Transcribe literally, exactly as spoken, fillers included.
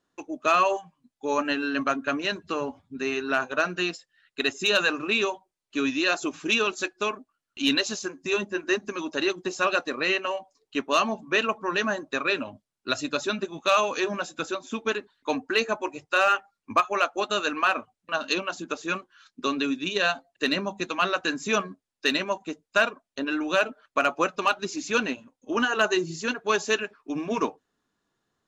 Cucao, con el embancamiento de las grandes crecidas del río que hoy día ha sufrido el sector, y en ese sentido, intendente, me gustaría que usted salga a terreno, que podamos ver los problemas en terreno. La situación de Cucao es una situación súper compleja porque está bajo la cota del mar. Una, es una situación donde hoy día tenemos que tomar la atención, tenemos que estar en el lugar para poder tomar decisiones. Una de las decisiones puede ser un muro.